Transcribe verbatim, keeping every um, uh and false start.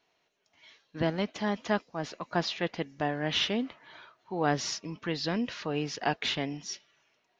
The later attack was orchestrated by Rashid, who was imprisoned for his actions.